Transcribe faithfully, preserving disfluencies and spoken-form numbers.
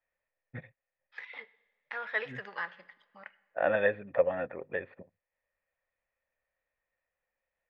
أو خليك تدوق على فكرة مرة. انا لازم طبعا ادوق، لازم.